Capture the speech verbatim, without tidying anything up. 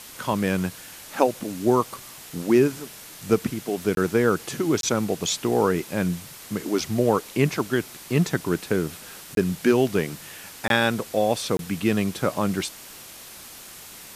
come in, help work with the people that are there to assemble the story, and it was more integrat- integrative than building, and also beginning to understand